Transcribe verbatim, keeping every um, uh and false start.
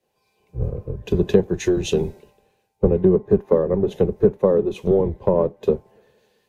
uh, to the temperatures, and when I do a pit fire, and I'm just going to pit fire this one pot uh,